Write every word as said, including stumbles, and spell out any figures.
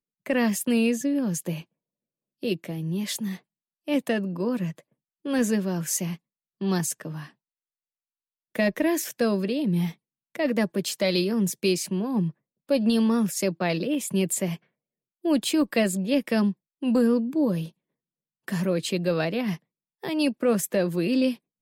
красные звезды. И, конечно, этот город назывался Москва. Как раз в то время, когда почтальон с письмом поднимался по лестнице, у Чука с Геком был бой. Короче говоря, они просто выли